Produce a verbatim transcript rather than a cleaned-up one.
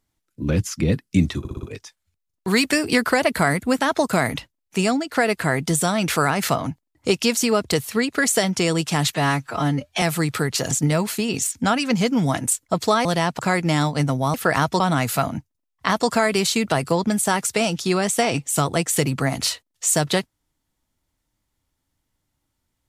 Let's get into it. Reboot your credit card with Apple Card, the only credit card designed for iPhone. It gives you up to three percent daily cash back on every purchase, no fees, not even hidden ones. Apply at Apple Card now in the wallet for Apple on iPhone. Apple Card issued by Goldman Sachs Bank U S A, Salt Lake City branch. Subject